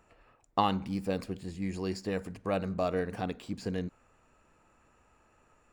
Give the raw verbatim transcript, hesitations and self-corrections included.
on defense, which is usually Stanford's bread and butter and kind of keeps it in